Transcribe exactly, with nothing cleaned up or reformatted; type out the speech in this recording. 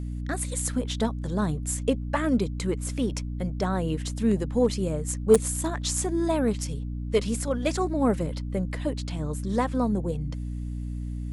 As he switched up the lights, it bounded to its feet and dived through the portieres with such celerity that he saw little more of it than coattails level on the wind.